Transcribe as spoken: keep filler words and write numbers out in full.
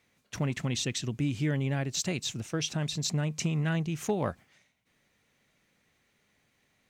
twenty twenty-six, it'll be here in the United States for the first time since nineteen ninety-four.